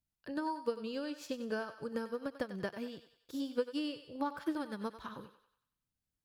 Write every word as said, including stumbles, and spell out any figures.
ꯑꯅꯧꯕ ꯃꯤꯑꯣꯏꯁꯤꯡꯒ ꯎꯅꯕ ꯃꯇꯝꯗ ꯑꯩ ꯀꯤꯕꯒꯤ ꯋꯥꯈꯜꯂꯣꯟ ꯑꯃ ꯐꯥꯎꯏ꯫